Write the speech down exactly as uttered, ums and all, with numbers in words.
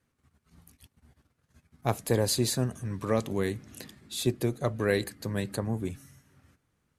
After a season on Broadway, she took a break to make a movie.